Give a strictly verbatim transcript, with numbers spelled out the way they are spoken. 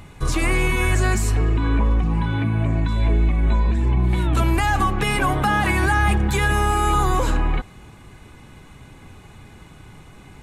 Jesus, there'll never be nobody like you.